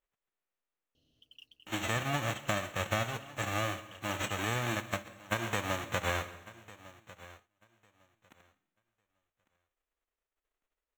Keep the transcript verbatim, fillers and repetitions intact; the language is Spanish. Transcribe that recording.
Guillermo está enterrado en un mausoleo en la Catedral de Monterrey.